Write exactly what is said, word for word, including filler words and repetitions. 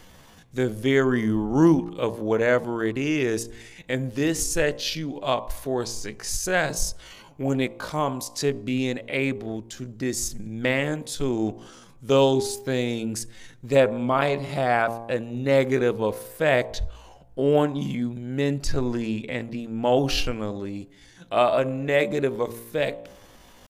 the very root of whatever it is. And this sets you up for success when it comes to being able to dismantle those things that might have a negative effect on you mentally and emotionally, uh, a negative effect